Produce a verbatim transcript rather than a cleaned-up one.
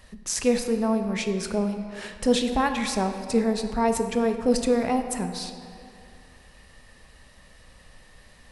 scarcely knowing where she was going, till she found herself, to her surprise and joy, close to her aunt's house.